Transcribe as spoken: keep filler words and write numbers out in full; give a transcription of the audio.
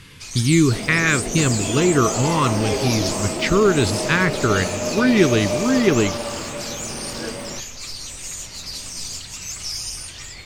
You have him later on when he's matured as an actor and really, really